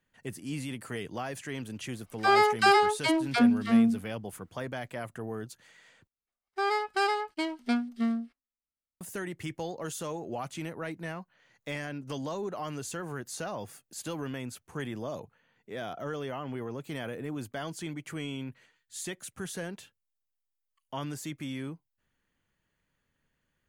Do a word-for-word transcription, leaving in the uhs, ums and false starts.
It's easy to create live streams and choose if the live stream is persistent and remains available for playback afterwards. thirty people or so watching it right now, and the load on the server itself still remains pretty low. Yeah, early on we were looking at it, and it was bouncing between six percent on the C P U